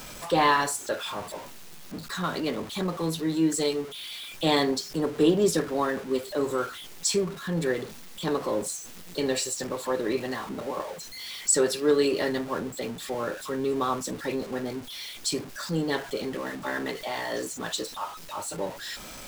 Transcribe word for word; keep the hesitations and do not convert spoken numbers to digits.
gas, the harmful, you know, chemicals we're using. And, you know, babies are born with over two hundred chemicals in their system before they're even out in the world. So it's really an important thing for, for new moms and pregnant women to clean up the indoor environment as much as possible.